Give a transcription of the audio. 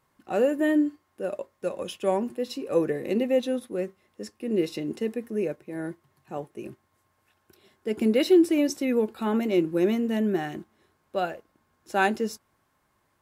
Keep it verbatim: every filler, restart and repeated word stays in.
Other than the, the strong fishy odor, individuals with this condition typically appear healthy. The condition seems to be more common in women than men, but scientists